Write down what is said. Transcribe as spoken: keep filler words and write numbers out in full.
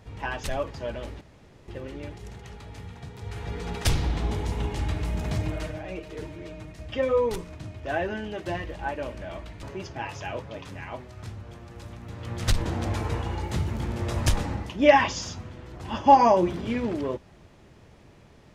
pass out so I don't killing you. Alright, here we go! Did I learn the bed? I don't know. Please pass out, like now. Yes! Oh, you will